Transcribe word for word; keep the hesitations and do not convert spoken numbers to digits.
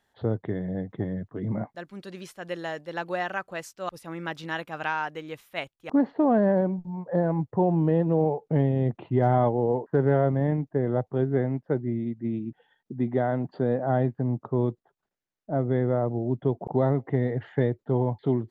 che, che prima. Dal punto di vista del, della guerra, questo possiamo immaginare che avrà degli effetti. Questo è, è un po' meno eh, chiaro. Severamente la presenza di, di, di Gantz e Eisenkot aveva avuto qualche effetto sul